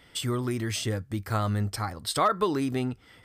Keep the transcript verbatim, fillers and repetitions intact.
your leadership become entitled. Start believing